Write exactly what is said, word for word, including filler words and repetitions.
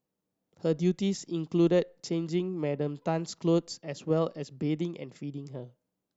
her duties included changing Madam Tan's clothes as well as bathing and feeding her